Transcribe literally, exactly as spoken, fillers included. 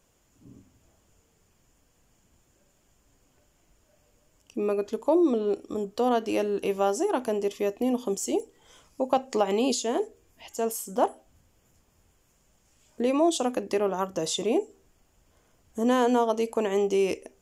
كما قلت لكم من الدوره ديال الايفازي راه كندير فيها اثنين وخمسين وكتطلع نيشان حتى للصدر. لي مونش راه كديروا العرض عشرين. هنا انا غادي يكون عندي